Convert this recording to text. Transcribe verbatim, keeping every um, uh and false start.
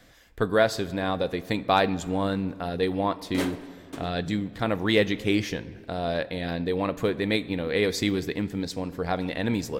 Progressives, now that they think Biden's won, uh, they want to uh, do kind of re-education, uh, and they want to put, they make, you know, A O C was the infamous one for having the enemies list.